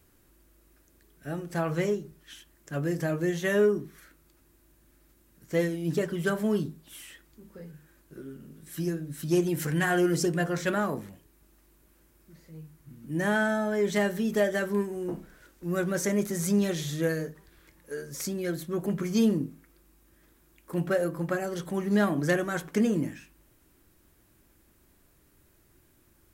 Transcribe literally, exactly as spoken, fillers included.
Um, talvez, talvez, talvez já houve. Tem, que é que usavam isso? Ok. Uh, Figueira infernal, eu não sei como é que eles chamavam. Não sei. Não, eu já vi, dava um, umas maçanetazinhas uh, assim, uh, compridinho, comparadas com o limão, mas eram mais pequeninas.